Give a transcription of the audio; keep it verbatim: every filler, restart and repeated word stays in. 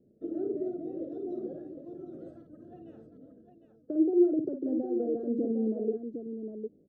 ಕಂಕನವಾಡಿ ಪಟ್ಟಣದ ಗೈರಾನ್ ಜಮೀನಿನಲ್ಲಿ